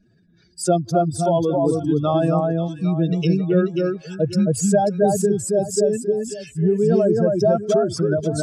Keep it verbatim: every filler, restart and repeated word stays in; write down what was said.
sometimes followed with denial, even anger, a deep sadness that sets in. You realize that that person that was